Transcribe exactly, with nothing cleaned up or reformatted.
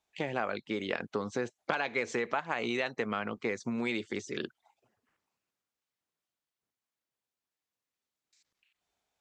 que es la valquiria. Entonces, para que sepas ahí de antemano que es muy difícil.